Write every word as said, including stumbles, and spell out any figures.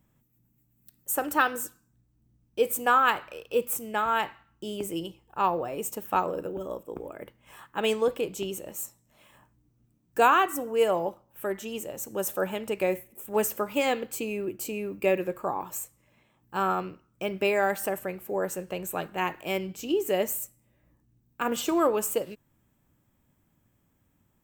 sometimes it's not, it's not easy always to follow the will of the Lord. I mean, look at Jesus. God's will for Jesus was for him to go, was for him to, to go to the cross, um, and bear our suffering for us and things like that. And Jesus, I'm sure, was sitting